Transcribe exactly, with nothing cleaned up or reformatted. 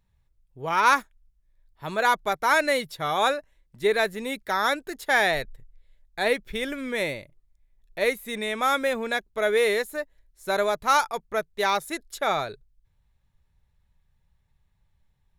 वाह! हमरा पता नहि छल जे रजनीकान्त छथि एहि फिल्ममे। एहि सिनेमामे हुनक प्रवेश सर्वथा अप्रत्याशित छल।